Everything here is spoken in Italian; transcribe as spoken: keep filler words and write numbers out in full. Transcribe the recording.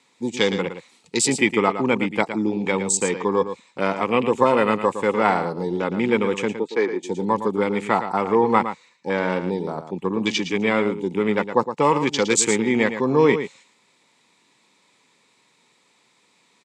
dicembre e si intitola Una vita lunga un secolo. Uh, Arnoldo Fara è nato a Ferrara nel millenovecentosedici ed è morto due anni fa a Roma eh, nella, appunto, l'undici gennaio del duemilaquattordici. Adesso è in linea con noi